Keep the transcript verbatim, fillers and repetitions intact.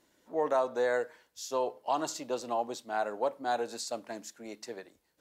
world out there, so honesty doesn't always matter. What matters is sometimes creativity.